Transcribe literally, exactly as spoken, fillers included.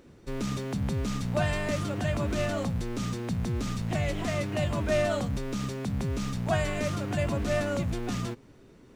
Where's my Playmobil? Hey, hey, Playmobil. Where's my Playmobil?